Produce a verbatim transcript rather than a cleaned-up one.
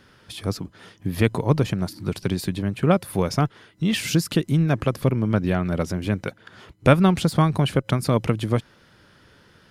osób w wieku od osiemnastu do czterdziestu dziewięciu lat w U S A niż wszystkie inne platformy medialne razem wzięte. Pewną przesłanką świadczącą o prawdziwości